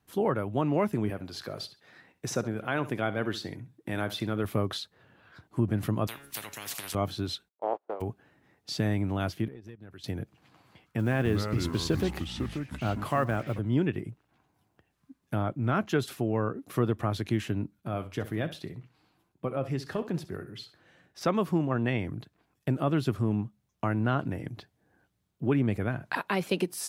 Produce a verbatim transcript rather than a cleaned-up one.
Florida, one more thing we haven't discussed is something that I don't think I've ever seen, and I've seen other folks who have been from other federal prosecutor's offices also saying in the last few days they've never seen it. And that is that a specific, specific uh, carve-out of immunity, uh, not just for further prosecution of Jeffrey Epstein, but of his co-conspirators, some of whom are named and others of whom are not named. What do you make of that? I think it's